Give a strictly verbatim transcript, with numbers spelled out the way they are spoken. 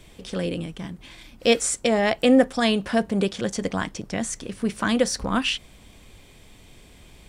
Articulating again. It's uh, in the plane perpendicular to the galactic disk. If we find a squash,